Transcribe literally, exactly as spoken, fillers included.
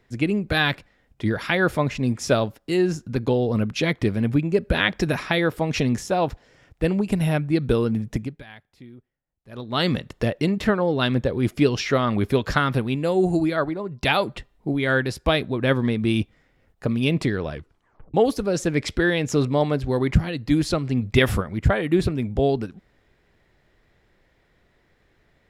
Getting back to your higher functioning self is the goal and objective. And if we can get back to the higher functioning self, then we can have the ability to get back to that alignment, that internal alignment that we feel strong, we feel confident, we know who we are, we don't doubt who we are despite whatever may be coming into your life. Most of us have experienced those moments where we try to do something different. We try to do something bold that